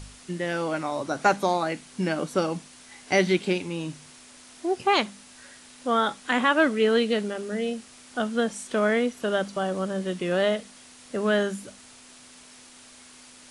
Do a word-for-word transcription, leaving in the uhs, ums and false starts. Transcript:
know and all of that. That's all I know. So, educate me. Okay. Well, I have a really good memory of this story, so that's why I wanted to do it. It was